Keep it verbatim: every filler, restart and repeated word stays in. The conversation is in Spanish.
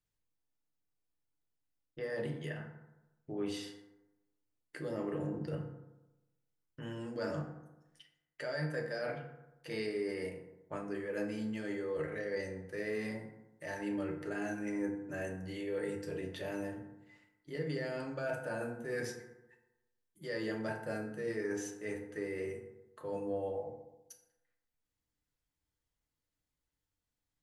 ¿Qué haría? Uy, qué buena pregunta. Mm, bueno, cabe destacar que cuando yo era niño yo reventé Animal Planet, Nat Geo, History Channel y habían bastantes, y habían bastantes, este, como